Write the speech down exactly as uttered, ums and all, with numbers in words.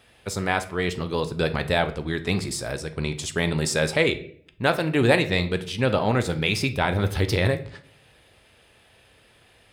some aspirational goals to be like my dad with the weird things he says. Like when he just randomly says, hey, nothing to do with anything, but did you know the owners of Macy died on the Titanic?